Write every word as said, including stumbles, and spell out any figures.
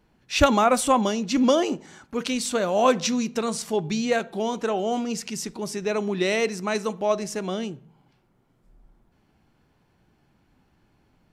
chamar a sua mãe de mãe, porque isso é ódio e transfobia contra homens que se consideram mulheres, mas não podem ser mãe.